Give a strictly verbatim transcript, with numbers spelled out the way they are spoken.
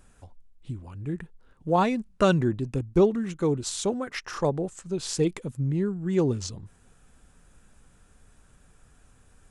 He wondered. Why in thunder did the builders go to so much trouble for the sake of mere realism?